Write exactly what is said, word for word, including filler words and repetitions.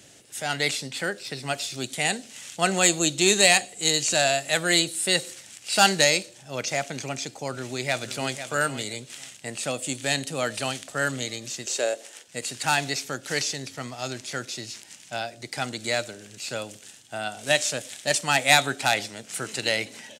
Foundation Church as much as we can. One way we do that is uh, every fifth Sunday, which happens once a quarter, we have a joint prayer meeting. And so if you've been to our joint prayer meetings, it's a, it's a time just for Christians from other churches uh, to come together. And so uh, that's, a, that's my advertisement for today.